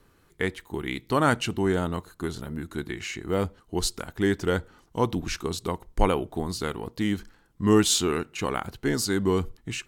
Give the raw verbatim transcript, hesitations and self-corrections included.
egykori tanácsadójának közreműködésével hozták létre a dúsgazdag paleokonzervatív Mercer család pénzéből, és